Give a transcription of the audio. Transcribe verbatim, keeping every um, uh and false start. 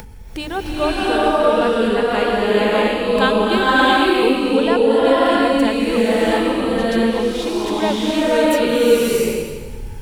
তীরথগড় জলপ্রপাত এলাকায় এবং কাঙ্গের নদী ও ভোলা নদীর তীরে জাতীয় উদ্যানের পশ্চিম অংশে চূড়াগুলি রয়েছে।